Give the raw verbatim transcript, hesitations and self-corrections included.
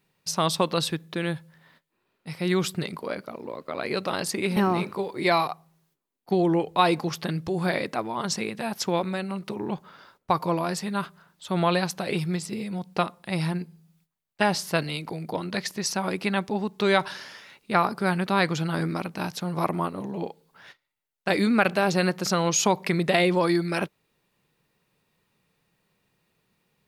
on sota syttynyt ehkä just niin kuin ekan luokalla jotain siihen niin kuin, ja kuulu aikuisten puheita vaan siitä, että Suomeen on tullut pakolaisina Somaliasta ihmisiä, mutta eihän tässä niin kuin kontekstissa ole ikinä puhuttu ja, ja kyllähän nyt aikuisena ymmärtää, että se on varmaan ollut, tai ymmärtää sen, että se on ollut shokki, mitä ei voi ymmärtää.